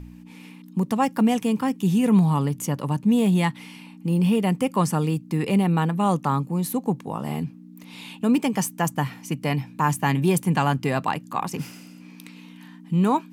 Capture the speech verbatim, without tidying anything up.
Mutta vaikka melkein kaikki hirmuhallitsijat ovat miehiä, niin heidän tekonsa liittyy enemmän valtaan kuin sukupuoleen. No mitenkäs tästä sitten päästään viestintäalan työpaikkaasi? No,